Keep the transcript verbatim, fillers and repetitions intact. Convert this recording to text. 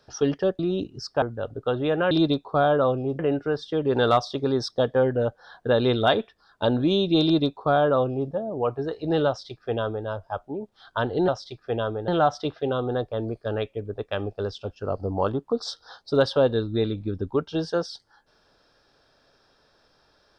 filterly scattered, because we are not really required or need interested in elastically scattered uh, Rayleigh light, and we really required only the what is the inelastic phenomena happening, and inelastic phenomena inelastic phenomena can be connected with the chemical structure of the molecules. So that's why they really give the good results.